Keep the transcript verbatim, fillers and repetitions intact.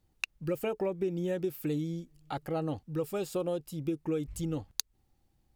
Blɔfɛ klɔ be niɛ be flɛyi akrano. Blɔfɛ sɔnɔ ti be klɔ tino.